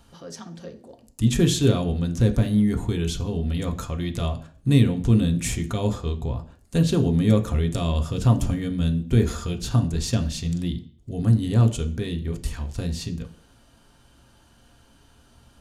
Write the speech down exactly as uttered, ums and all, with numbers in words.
合唱推广。的确是啊，我们在办音乐会的时候，我们要考虑到内容不能曲高和寡，但是我们要考虑到合唱团员们对合唱的向心力，我们也要准备有挑战性的。